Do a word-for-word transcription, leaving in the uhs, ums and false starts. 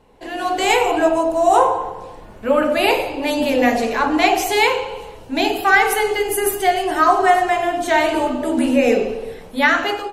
होते हैं उन लोगों को रोड पे नहीं खेलना चाहिए। अब नेक्स्ट है make five sentences telling how well mannered child ought to behave. यहाँ पे तो